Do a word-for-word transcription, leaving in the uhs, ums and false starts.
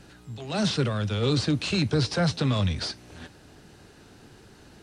Blessed are those who keep his testimonies.